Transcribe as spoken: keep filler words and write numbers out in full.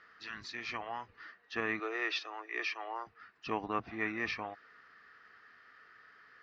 جنسی شما، جایگاه اجتماعی شما، جغرافیایی شما